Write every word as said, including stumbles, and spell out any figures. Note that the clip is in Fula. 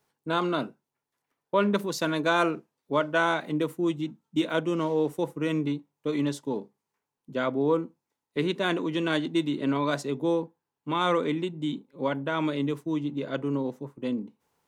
namnal hol ndefu Sénégal wadda e ndefuuji ɗi aduna o fof rendi to UNESCO. Jaabowol e hitande ujunaji ɗiɗi e nogas e goo maaro e liɗɗi waddama e ndefuuji ɗi aduna o fof rendi.